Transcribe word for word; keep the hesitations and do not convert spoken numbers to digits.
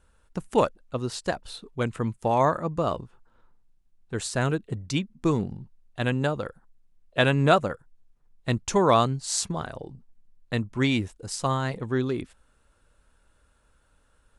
The foot of the steps went from far above. There sounded a deep boom, and another, and another, and Turan smiled and breathed a sigh of relief.